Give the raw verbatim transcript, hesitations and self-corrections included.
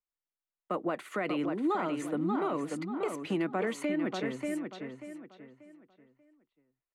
But what Freddie but what loves Freddie the loves most, the most is peanut butter, is sandwiches. Peanut butter sandwiches.